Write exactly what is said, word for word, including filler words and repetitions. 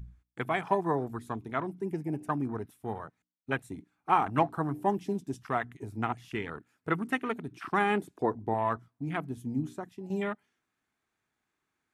If I hover over something, I don't think it's going to tell me what it's for. Let's see. Ah, no current functions. This track is not shared. But if we take a look at the transport bar, we have this new section here.